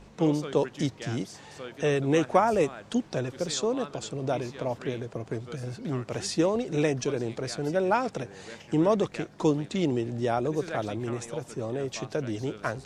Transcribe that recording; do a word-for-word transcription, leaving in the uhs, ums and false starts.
punto it, eh, nel quale tutte le persone possono dare le proprie, le proprie impressioni, leggere le impressioni dell'altro, in modo che continui il dialogo tra l'amministrazione e i cittadini anche